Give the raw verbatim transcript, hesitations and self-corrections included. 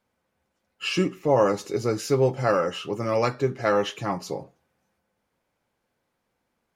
Chute Forest is a civil parish with an elected parish council.